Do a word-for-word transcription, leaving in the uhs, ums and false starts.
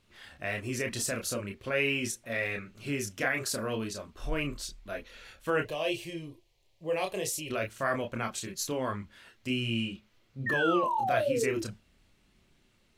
and he's able to set up so many plays, and his ganks are always on point. Like, for a guy who we're not going to see like farm up an absolute storm, the goal that he's able to